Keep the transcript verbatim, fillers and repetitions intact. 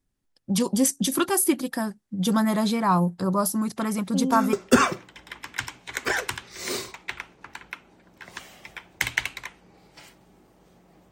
De, de, de fruta cítrica, de maneira geral. Eu gosto muito, por exemplo, de pavê.